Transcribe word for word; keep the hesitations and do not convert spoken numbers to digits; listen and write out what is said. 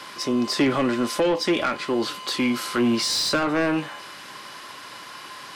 It's in two hundred forty, actuals two thirty-seven.